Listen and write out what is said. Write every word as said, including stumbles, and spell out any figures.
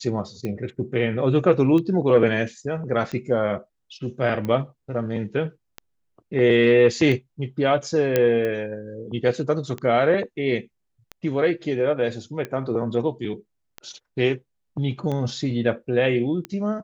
Sì, ma sempre stupendo. Ho giocato l'ultimo con la Venezia, grafica superba, veramente. E sì, mi piace, mi piace tanto giocare e ti vorrei chiedere adesso, siccome è tanto che non gioco più, se mi consigli la Play Ultima